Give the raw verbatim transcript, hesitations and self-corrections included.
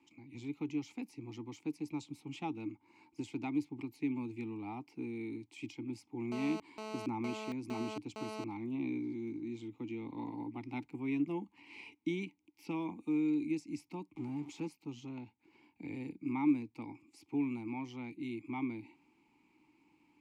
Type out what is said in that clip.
Jeżeli chodzi o Szwecję, może, bo Szwecja jest naszym sąsiadem. Ze Szwedami współpracujemy od wielu lat, yy, ćwiczymy wspólnie, znamy się, znamy się też personalnie, yy, jeżeli chodzi o, o marynarkę wojenną. I co yy, jest istotne, przez to, że yy, mamy to wspólne morze i mamy